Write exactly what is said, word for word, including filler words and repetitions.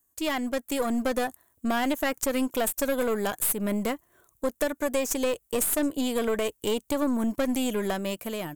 നൂറ്റി അൻപത്തി ഒൻപത് മാനുഫാക്ചറിംഗ് ക്ലസ്റ്ററുകളുള്ള സിമന്റ് ഉത്തർപ്രദേശിലെ എസ് എം ഇകളുടെ ഏറ്റവും മുൻപന്തിയിലുള്ള മേഖലയാണ്.